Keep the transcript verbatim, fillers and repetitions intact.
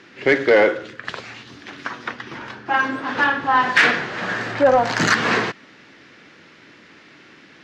Take that. I found plastic.